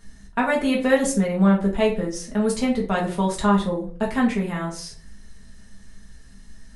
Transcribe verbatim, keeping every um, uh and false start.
I read the advertisement in one of the papers and was tempted by the false title, A Country House.